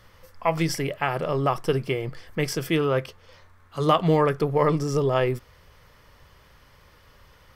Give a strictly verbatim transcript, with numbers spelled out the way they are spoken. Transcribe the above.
obviously add a lot to the game. Makes it feel like a lot more like the world is alive.